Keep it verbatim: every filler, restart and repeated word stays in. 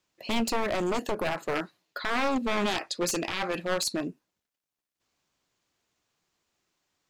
painter, and lithographer, Carl Vernet was an avid horseman.